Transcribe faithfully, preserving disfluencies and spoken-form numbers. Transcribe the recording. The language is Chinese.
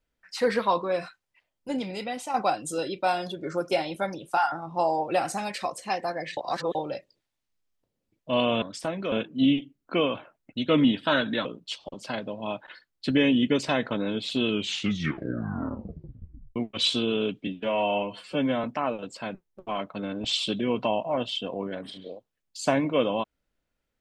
确实好贵啊。那你们那边下馆子一般就比如说点一份米饭，然后两三个炒菜，大概是多少欧嘞？呃，三个，一个一个米饭，两个炒菜的话，这边一个菜可能是十几欧。如果是比较分量大的菜的话，可能十六到二十欧元左右。三个的话。